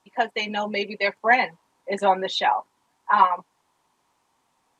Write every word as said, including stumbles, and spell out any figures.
because they know maybe their friend is on the show. Um,